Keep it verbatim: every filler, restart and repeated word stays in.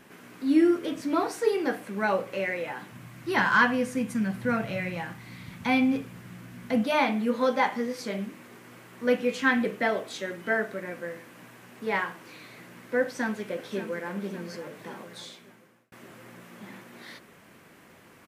You, it's mostly in the throat area. Yeah, obviously it's in the throat area. And again, you hold that position like you're trying to belch or burp, whatever. Yeah, burp sounds like a kid word. I'm going to use the word belch.